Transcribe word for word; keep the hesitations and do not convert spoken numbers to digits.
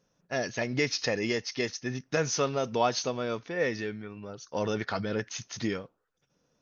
He, sen geç içeri geç geç dedikten sonra doğaçlama yapıyor ya Cem Yılmaz. Orada bir kamera titriyor.